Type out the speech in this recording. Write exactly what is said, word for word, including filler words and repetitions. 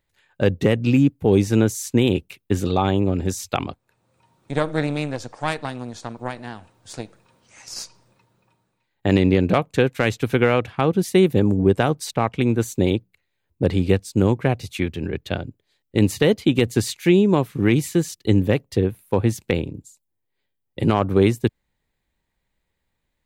A deadly poisonous snake is lying on his stomach. You don't really mean there's a quiet lying on your stomach right now, asleep? Yes. An Indian doctor tries to figure out how to save him without startling the snake, but he gets no gratitude in return. Instead, he gets a stream of racist invective for his pains. In odd ways, the